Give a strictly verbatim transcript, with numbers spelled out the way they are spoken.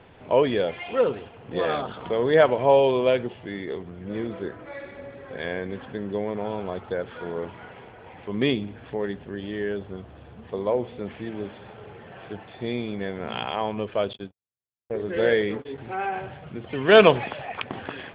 Oh, yes. Really? Yeah. Wow. So we have a whole legacy of music, and it's been going on like that for, for me, forty-three years, and for Lo since he was fifteen, and I don't know if I should tell his age. Mister Reynolds.